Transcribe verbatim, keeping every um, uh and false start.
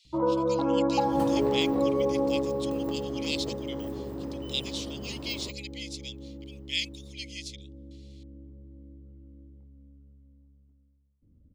সকাল নটার মধ্যে ব্যাংক কর্মীদের কাজের জন্য পাবো বলে আশা করিনি, কিন্তু তাদের সবাইকেই সেখানে পেয়েছিলাম এবং ব্যাংকও খুলে গিয়েছিল।